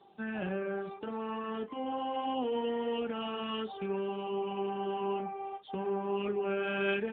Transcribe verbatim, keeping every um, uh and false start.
nuestra adoración. Solo eres